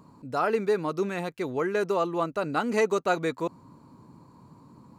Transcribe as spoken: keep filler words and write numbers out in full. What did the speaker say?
ದಾಳಿಂಬೆ ಮಧುಮೇಹಕ್ಕೆ ಒಳ್ಳೇದೋ ಅಲ್ವೋ ಅಂತ ನಂಗ್ ಹೇಗ್ ಗೊತ್ತಾಗ್ಬೇಕು?